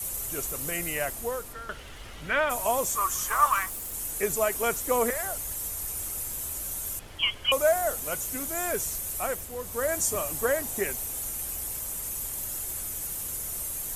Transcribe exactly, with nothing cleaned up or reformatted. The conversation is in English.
just a maniac worker. Now also Shelly is like, let's go here. Go there. Let's do this. I have four grandson, grandkids.